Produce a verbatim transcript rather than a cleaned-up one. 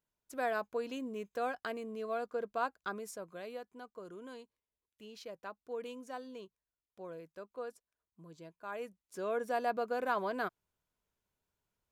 वेळापयलीं नितळ आनी निवळ करपाक आमी सगळे यत्न करूनय तीं शेतां पडींग जाल्लीं पळयतकच म्हजें काळीज जड जाल्याबगर रावना.